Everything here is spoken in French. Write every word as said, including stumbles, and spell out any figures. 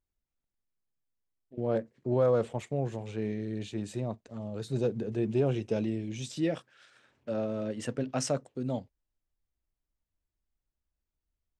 Ouais, ouais, ouais, franchement, genre, j'ai j'ai essayé un, un resto. d'a- d'a- D'ailleurs, j'étais allé juste hier. Euh, il s'appelle Asako. euh, Non.